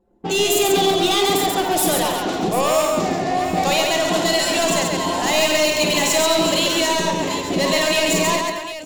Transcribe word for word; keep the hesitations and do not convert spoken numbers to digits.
Dice Liliana, esa profesora. Oh, voy a dar un punto de dioses. Hay una discriminación brígida desde la universidad.